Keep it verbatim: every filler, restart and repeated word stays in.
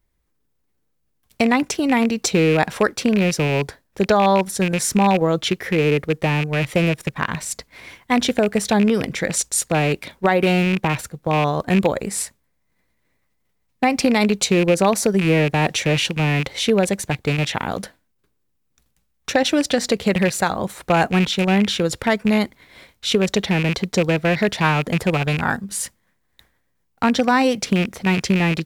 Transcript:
In nineteen ninety-two, at fourteen years old, the dolls and the small world she created with them were a thing of the past, and she focused on new interests like writing, basketball, and boys. nineteen ninety-two was also the year that Trish learned she was expecting a child. Trish was just a kid herself, but when she learned she was pregnant, she was determined to deliver her child into loving arms. On July eighteenth, nineteen ninety-two,